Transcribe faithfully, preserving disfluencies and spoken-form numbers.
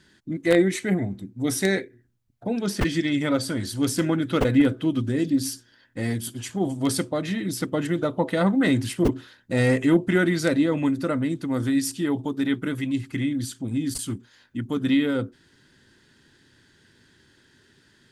E aí eu te pergunto, você, como você agiria em relação a isso? Você monitoraria tudo deles? É, tipo, você pode, você pode me dar qualquer argumento. Tipo, é, eu priorizaria o monitoramento, uma vez que eu poderia prevenir crimes com isso e poderia